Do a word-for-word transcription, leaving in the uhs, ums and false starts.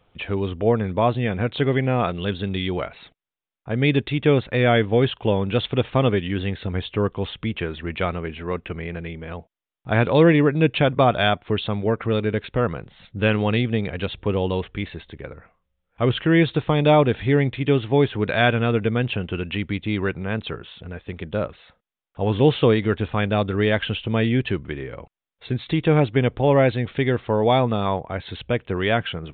who was born in Bosnia and Herzegovina and lives in the U S. I made a Tito's A I voice clone just for the fun of it using some historical speeches Rijanovic wrote to me in an email. I had already written a chatbot app for some work-related experiments. Then one evening I just put all those pieces together. I was curious to find out if hearing Tito's voice would add another dimension to the G P T written answers, and I think it does. I was also eager to find out the reactions to my YouTube video. Since Tito has been a polarizing figure for a while now, I suspect the reactions